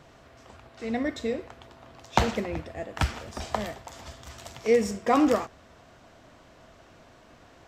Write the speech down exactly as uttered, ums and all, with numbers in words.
Okay, number two. She's gonna need to edit this. Alright. Is Gumdrop.